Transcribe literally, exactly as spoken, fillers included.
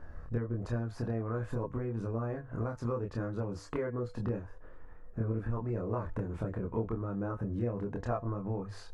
There have been times today when I felt brave as a lion, and lots of other times I was scared most to death. That would have helped me a lot then if I could have opened my mouth and yelled at the top of my voice.